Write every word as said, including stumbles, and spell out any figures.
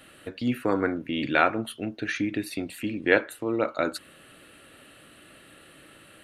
Energieformen wie Ladungsunterschiede sind viel wertvoller als